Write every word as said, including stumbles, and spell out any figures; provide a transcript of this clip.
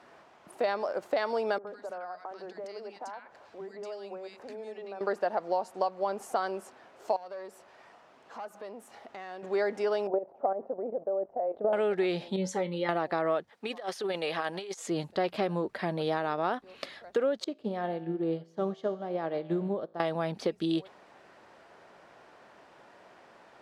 Family, family members that are under daily attack. We're dealing with community members that have lost loved ones, sons, fathers, husbands, and we are dealing with trying to rehabilitate. ကျမတို့တွေရင်ဆိုင်နေရတာကတော့မိသားစုဝင်တွေဟာနေ့စဉ်တိုက်ခိုက်မှုခံနေရတာပါ။သူတို့ချစ်ခင်ရတဲ့လူတွေဆုံးရှုံးလိုက်ရတဲ့လူမှုအတိုင်းဝိုင်းဖြစ်ပြီး